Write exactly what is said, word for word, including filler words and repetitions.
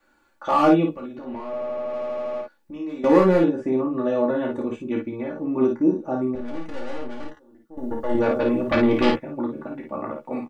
காரிய பலிதமா? நீங்கள் எவ்வளோ நாள் இதை செய்யணும்னு நிறைய உடனே அடுத்த கொஸ்டின் கேட்பீங்க. உங்களுக்கு அது நீங்கள் நினைக்கிற வேலை நினைக்கிற வரைக்கும் உங்கள் கையால் நீங்கள் பண்ணிக்கிட்டே இருக்கேன், உங்களுக்கு கண்டிப்பாக நடக்கும்.